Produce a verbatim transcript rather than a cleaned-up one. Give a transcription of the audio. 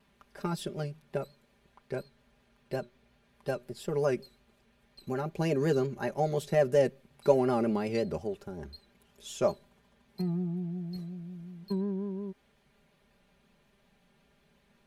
constantly dup, dup, dup, dup. It's sort of like when I'm playing rhythm, I almost have that going on in my head the whole time. So.